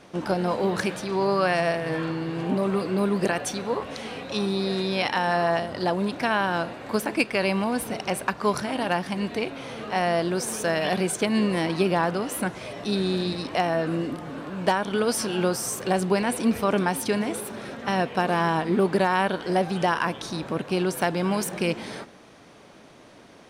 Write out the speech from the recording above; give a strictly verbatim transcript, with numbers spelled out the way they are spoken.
Con objetivo eh, no, no lucrativo y uh, la única cosa que queremos es acoger a la gente, uh, los uh, recién llegados y um, darles los, las buenas informaciones uh, para lograr la vida aquí, porque lo sabemos que